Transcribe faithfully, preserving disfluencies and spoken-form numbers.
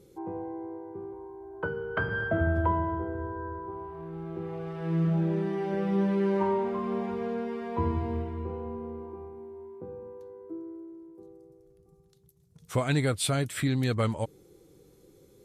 Vor einiger Zeit fiel mir beim